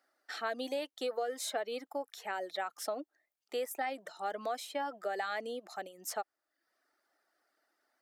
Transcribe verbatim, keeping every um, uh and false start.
हामीले केवल शरीरको ख्याल राख्छौँ, त्यसलाई धर्मस्य गलानी भनिन्छ।